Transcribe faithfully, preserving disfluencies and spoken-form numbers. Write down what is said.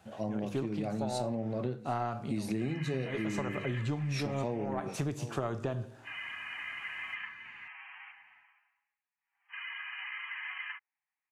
anlatıyor. Yani for, insan onları um, izleyince a, a sort of a younger, more activity crowd, then